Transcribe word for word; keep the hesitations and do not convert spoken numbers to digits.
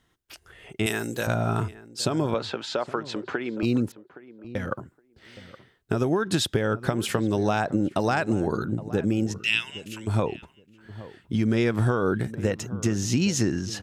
And uh, some of us have suffered some pretty meaningful despair. Now, the word despair comes from the Latin, a Latin word that means down from hope. You may have heard that diseases